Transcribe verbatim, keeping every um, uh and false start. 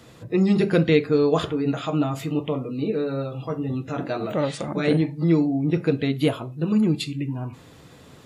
ñu njëkkanteeg waxtu wi ndax xam naa fi mu toll nii xooj nañu targal la waaye ñu ñëw njëkkante jeexal dama ñëw ci liñ naan